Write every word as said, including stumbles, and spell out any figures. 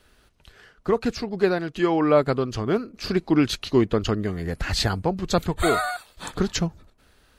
그렇게 출구 계단을 뛰어 올라가던 저는 출입구를 지키고 있던 전경에게 다시 한번 붙잡혔고 그렇죠.